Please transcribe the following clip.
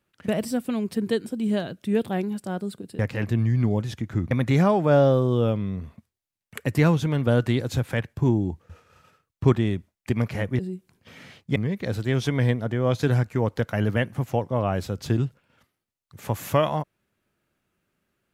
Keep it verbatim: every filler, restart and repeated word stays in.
Hvad er det så for nogle tendenser, de her dyre drenge har startet? Skulle jeg til? Jeg kalder det nye nordiske køkken. Jamen det har jo været, øhm, at det har jo simpelthen været det at tage fat på, på det, det man kan. Jamen ikke? Altså det er jo simpelthen, og det er jo også det, der har gjort det relevant for folk at rejse til. For før